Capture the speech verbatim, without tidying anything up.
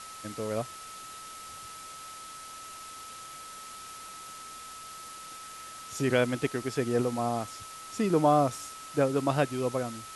¿verdad? Sí, realmente creo que sería lo más, sí, lo más, de, lo más de ayuda para mí.